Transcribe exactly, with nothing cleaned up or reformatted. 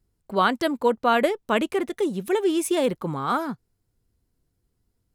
Quantum கோட்பாடு படிக்கிறதுக்கு இவ்வளவு ஈஸியா இருக்குமா?